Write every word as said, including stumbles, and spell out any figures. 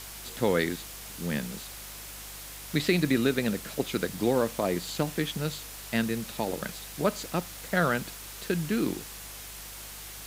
toys wins. We seem to be living in a culture that glorifies selfishness and intolerance. What's a parent to do?